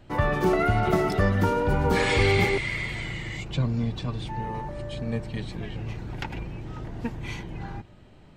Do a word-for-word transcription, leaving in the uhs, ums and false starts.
Cam niye çalışmıyor? Cinnet geçireceğim.